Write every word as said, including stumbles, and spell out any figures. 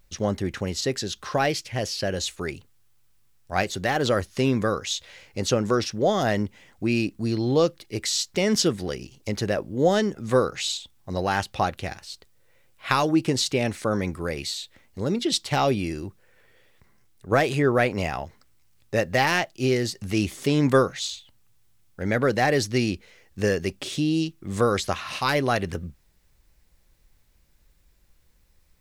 one through twenty-six is Christ has set us free, right? So that is our theme verse. And so in verse one, we we looked extensively into that one verse on the last podcast, how we can stand firm in grace. And let me just tell you right here, right now, that that is the theme verse. Remember, that is the the the key verse, the highlighted, the